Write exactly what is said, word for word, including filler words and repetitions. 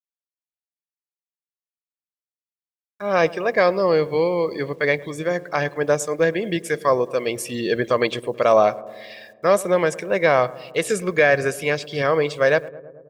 Ah, que legal. Não, eu vou, eu vou pegar inclusive a, a recomendação do Airbnb que você falou também, se eventualmente eu for pra lá. Nossa, não, mas que legal. Esses lugares, assim, acho que realmente vale a